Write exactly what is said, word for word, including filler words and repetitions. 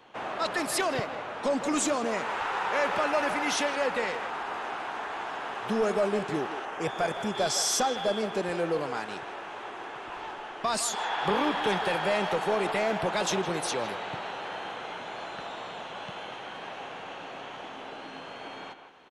Attenzione, conclusione e il pallone finisce in rete. Due gol in più e partita saldamente nelle loro mani. Passo, brutto intervento, fuori tempo, calcio di punizione.